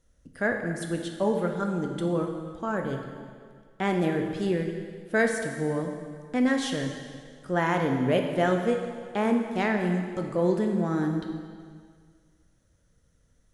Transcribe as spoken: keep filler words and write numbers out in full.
The curtains which overhung the door parted, and there appeared, first of all, an usher, clad in red velvet and carrying a golden wand.